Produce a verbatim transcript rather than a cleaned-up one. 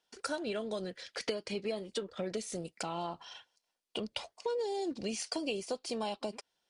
익숙함 이런 거는 그때가 데뷔한 지 좀 덜 됐으니까 좀 토크는 미숙한 게 있었지만 약간